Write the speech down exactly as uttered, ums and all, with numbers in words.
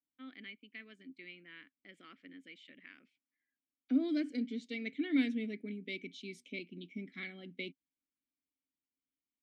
and I think I wasn't doing that as often as I should have. Oh, that's interesting. That kind of reminds me of like when you bake a cheesecake and you can kind of like bake